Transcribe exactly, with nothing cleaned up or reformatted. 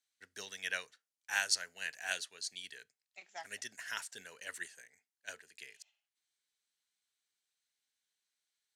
building it out as I went, as was needed. Exactly. And I didn't have to know everything out of the gate.